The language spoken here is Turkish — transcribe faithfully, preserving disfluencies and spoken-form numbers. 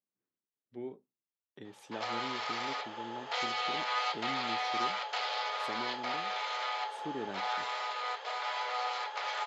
Bu, eee, silahların yapımında kullanılan çeliklerin en meşhuru zamanında Suriye'den çıkmış.